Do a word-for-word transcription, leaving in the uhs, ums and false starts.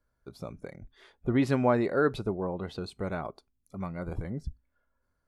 of something. The reason why the herbs of the world are so spread out, among other things.